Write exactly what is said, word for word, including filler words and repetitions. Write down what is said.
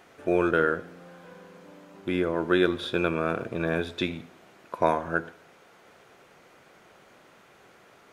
folder be your real cinema in S D card.